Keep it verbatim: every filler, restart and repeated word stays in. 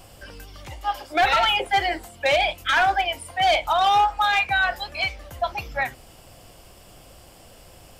Remember when you said it's spit? I don't think it's spit. Oh my god, look, it's something grim.